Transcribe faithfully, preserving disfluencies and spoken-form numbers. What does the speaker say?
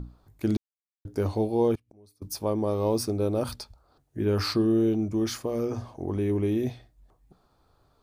gelegt. Der Horror, ich musste zweimal raus in der Nacht. Wieder schön Durchfall, ole ole.